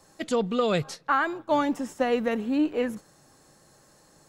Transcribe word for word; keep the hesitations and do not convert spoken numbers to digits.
it or blow it. I'm going to say that he is